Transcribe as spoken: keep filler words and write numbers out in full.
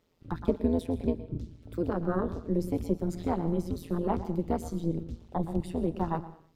par quelques notions clés. Tout d'abord, le sexe est inscrit à la naissance sur l'acte d'état civil, en fonction des caractères